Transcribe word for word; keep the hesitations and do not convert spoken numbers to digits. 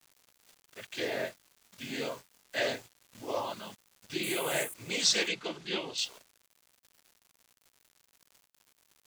perché Dio è buono, Dio è misericordioso.